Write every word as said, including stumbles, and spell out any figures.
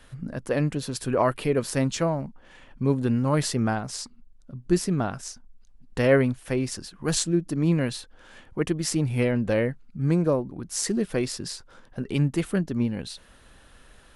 at the entrances to the Arcade of Saint Jean moved a noisy mass, a busy mass. Daring faces, resolute demeanors were to be seen here and there, mingled with silly faces and indifferent demeanors.